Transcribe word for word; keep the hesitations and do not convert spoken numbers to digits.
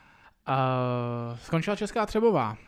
Uh, skončila Česká Třebová.